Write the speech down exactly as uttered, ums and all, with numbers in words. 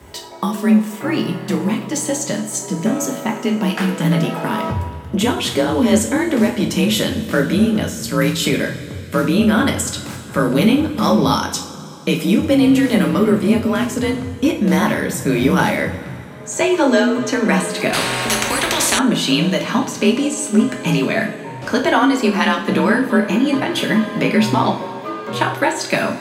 offering free direct assistance to those affected by identity crime. Josh Go has earned a reputation for being a straight shooter, for being honest, for winning a lot. If you've been injured in a motor vehicle accident, it matters who you hire. Say hello to RestGo, the portable sound machine that helps babies sleep anywhere. Clip it on as you head out the door for any adventure, big or small. Shop RestGo.